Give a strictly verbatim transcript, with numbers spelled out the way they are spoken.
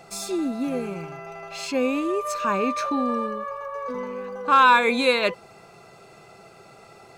细叶谁裁出？二月